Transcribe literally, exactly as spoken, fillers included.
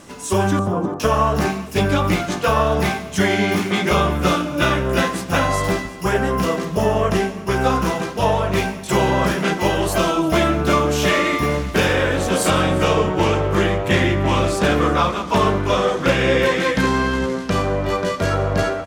Soldier boy jolly, think of each dolly, dreaming of the night that's past. When in the morning, without a warning, Toyman pulls the window shade. There's no sign the Wood Brigade was ever out upon parade.